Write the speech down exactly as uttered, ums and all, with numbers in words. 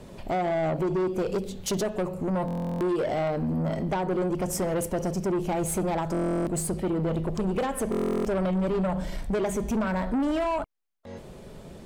eh, vedete e c'è già qualcuno che eh, dà delle indicazioni rispetto ai titoli che hai segnalato in questo periodo, Enrico, quindi grazie per il titolo nel mirino della settimana mio.